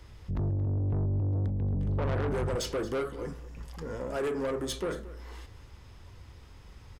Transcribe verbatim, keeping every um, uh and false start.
When I heard they were going to spray Berkeley, uh, I didn't want to be sprayed.